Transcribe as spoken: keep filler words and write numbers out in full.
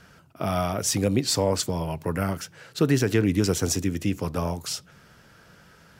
uh, single meat source for our products. So this actually reduces the sensitivity for dogs.